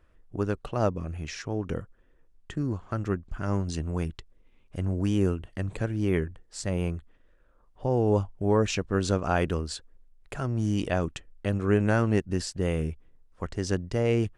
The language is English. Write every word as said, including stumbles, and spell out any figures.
with a club on his shoulder, two hundred pounds in weight, and wheeled and careered, saying, "Ho, worshippers of idols, come ye out, and renown it this day, for 'tis a day